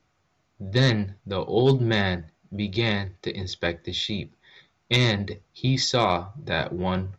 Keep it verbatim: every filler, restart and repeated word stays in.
Then the old man began to inspect the sheep, and he saw that one